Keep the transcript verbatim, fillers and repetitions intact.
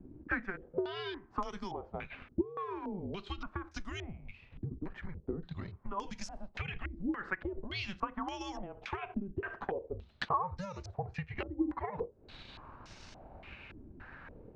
Hey Ted, it's an article last night. What's with the fifth degree? What do you mean third degree? No, because it's two degrees worse. I can't breathe. It's like you're all over me. I'm trapped in a death coffin. Calm down. I just want to see if you got me with Carla.